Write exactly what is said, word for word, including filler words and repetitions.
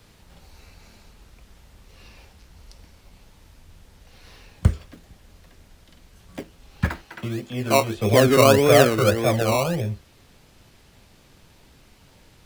Either oh, use the one go all the way over. Really come along and